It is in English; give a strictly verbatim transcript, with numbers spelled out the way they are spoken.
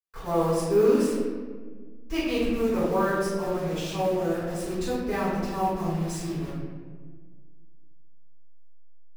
Clothes oozed. Piggy threw the words over his shoulder as he took down the telephone receiver.